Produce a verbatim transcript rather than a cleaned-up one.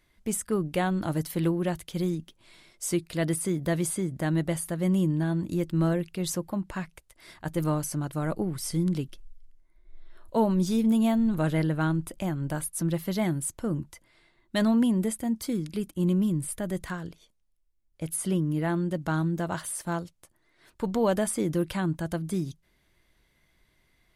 vid skuggan av ett förlorat krig, cyklade sida vid sida med bästa väninnan i ett mörker så kompakt att det var som att vara osynlig. Omgivningen var relevant endast som referenspunkt, men hon mindes den tydligt in i minsta detalj. Ett slingrande band av asfalt, på båda sidor kantat av dik.